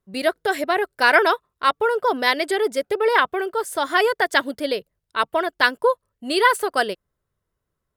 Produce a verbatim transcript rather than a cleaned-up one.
ବିରକ୍ତ ହେବାର କାରଣ ଆପଣଙ୍କ ମ୍ୟାନେଜର ଯେତେବେଳେ ଆପଣଙ୍କ ସହାୟତା ଚାହୁଁଥିଲେ, ଆପଣ ତାଙ୍କୁ ନିରାଶ କଲେ।